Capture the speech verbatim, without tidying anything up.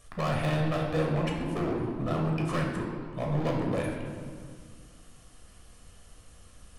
I had like that once before when I went to Frankfurt on the lumber raft.